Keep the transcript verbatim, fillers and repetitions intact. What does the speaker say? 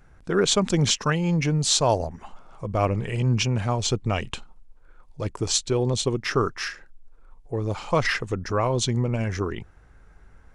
There is something strange and solemn about an engine house at night, like the stillness of a church or the hush of a drowsing menagerie.